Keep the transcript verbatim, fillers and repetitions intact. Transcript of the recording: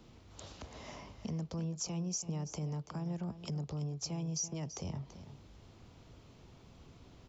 Инопланетяне, снятые на камеру. Инопланетяне, снятые.